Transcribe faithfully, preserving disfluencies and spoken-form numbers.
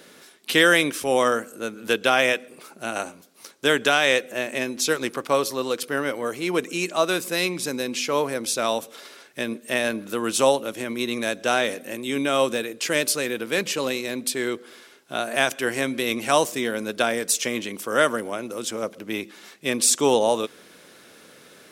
caring for the, the diet, uh, their diet, and certainly proposed a little experiment where he would eat other things and then show himself and, and the result of him eating that diet. And you know that it translated eventually into, uh, after him being healthier and the diet's changing for everyone, those who happen to be in school, all the